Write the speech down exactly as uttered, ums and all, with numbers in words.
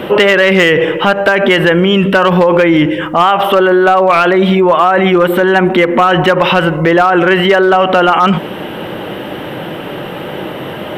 रहे हत्ता कि ज़मीन तर हो गई। आप सल्लल्लाहु अलैहि व आलिहि वसल्लम के पास जब हज़रत बिलाल रज़ी अल्लाह तआला अन्हु